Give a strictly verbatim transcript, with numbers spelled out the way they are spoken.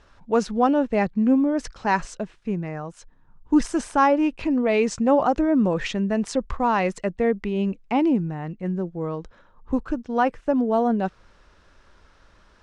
was one of that numerous class of females whose society can raise no other emotion than surprise at there being any men in the world who could like them well enough